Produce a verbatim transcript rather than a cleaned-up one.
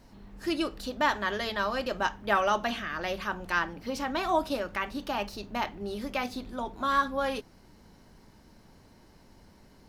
คือหยุดคิดแบบนั้นเลยนะเว้ยเดี๋ยวแบบเดี๋ยวเราไปหาอะไรทำกันคือฉันไม่โอเคกับการที่แกคิดแบบนี้คือแกคิดลบมากเว้ย